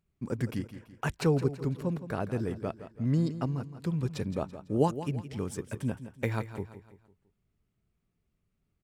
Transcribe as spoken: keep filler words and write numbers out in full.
ꯃꯗꯨꯒꯤ ꯑꯆꯧꯕ ꯇꯨꯝꯐꯝ ꯀꯥꯗ ꯂꯩꯕ ꯃꯤ ꯑꯃ ꯇꯨꯝꯕ ꯆꯟꯕ ꯋꯥꯛ-ꯏꯟ ꯀ꯭ꯂꯣꯖꯦꯠ ꯑꯗꯨꯅ ꯑꯩꯍꯥꯛꯄꯨ